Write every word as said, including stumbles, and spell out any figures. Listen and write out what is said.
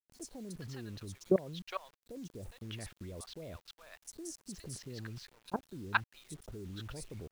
The tenant of Newington, John, then guessing Neffrey elsewhere, since his concealment at the inn was clearly impossible.